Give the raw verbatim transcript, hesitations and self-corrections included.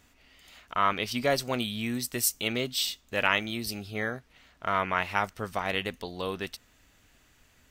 Um, if you guys want to use this image that I'm using here, um, I have provided it below the